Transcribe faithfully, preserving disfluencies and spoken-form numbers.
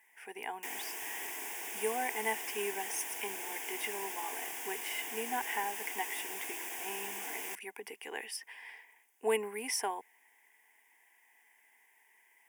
for the owners. Your N F T rests in your digital wallet, which need not have a connection to your name or any of your particulars. When resold,